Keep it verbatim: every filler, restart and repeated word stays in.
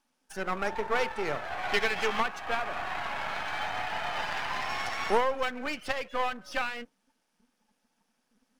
So don't make a great deal. You're going to do much better. Or when we take on China.